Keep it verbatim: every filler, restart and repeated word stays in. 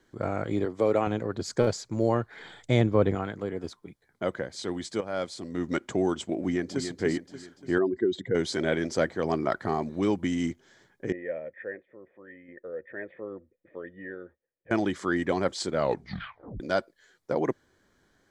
uh, either vote on it or discuss more and voting on it later this week. Okay, so we still have some movement towards what we anticipate, we anticipate here on the Coast to Coast and at inside carolina dot com will be a uh, transfer free or a transfer for a year, penalty free, don't have to sit out. And that that would